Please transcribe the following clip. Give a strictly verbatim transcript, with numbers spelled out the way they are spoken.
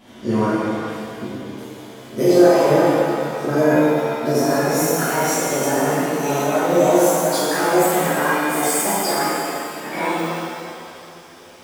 Lord. These right here were designs, Christ's design, and what it is, what you call this kind of body is a step joint. Okay?